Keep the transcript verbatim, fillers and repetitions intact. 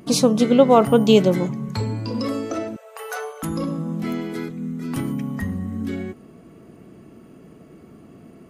সবজিগুলো পরপর দিয়ে দেবো।